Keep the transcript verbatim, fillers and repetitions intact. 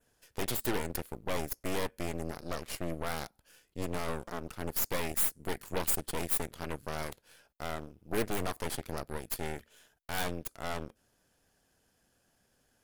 they just do it in different ways, be it being in that luxury rap, you know, um, kind of space, Rick Ross adjacent kind of vibe. Um, weirdly enough, they should collaborate too. And um,